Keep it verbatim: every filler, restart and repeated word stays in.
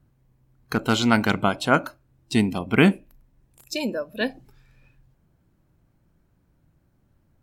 Katarzyna Garbaciak. Dzień dobry. Dzień dobry.